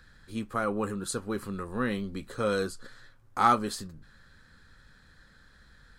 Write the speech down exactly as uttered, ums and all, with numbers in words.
he probably wanted him to step away from the ring because obviously